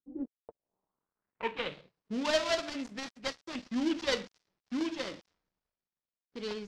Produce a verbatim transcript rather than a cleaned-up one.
Okay, whoever wins this gets a huge edge, huge edge. Crazy.